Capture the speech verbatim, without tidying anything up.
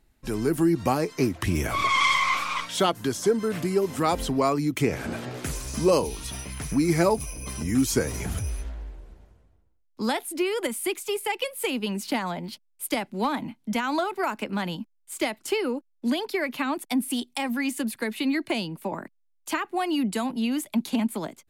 Delivery by eight p.m. Shop December deal drops while you can. Lowe's, we help, you save. Let's do the sixty-second savings challenge. Step one, download Rocket Money. Step two, link your accounts and see every subscription you're paying for. Tap one you don't use and cancel it.